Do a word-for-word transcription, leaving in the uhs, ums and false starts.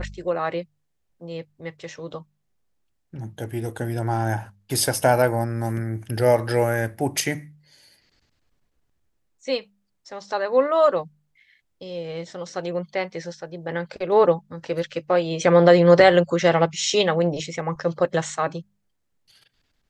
particolari, quindi mi è piaciuto. Ho capito, ho capito, ma chi sia stata con um, Giorgio e Pucci? Sì, siamo state con loro e sono stati contenti, sono stati bene anche loro, anche perché poi siamo andati in un hotel in cui c'era la piscina, quindi ci siamo anche un po' rilassati.